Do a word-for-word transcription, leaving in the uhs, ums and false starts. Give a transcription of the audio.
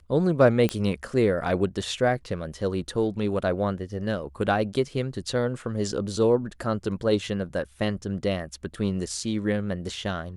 Only by making it clear I would distract him until he told me what I wanted to know could I get him to turn from his absorbed contemplation of that phantom dance between the sea rim and the shine.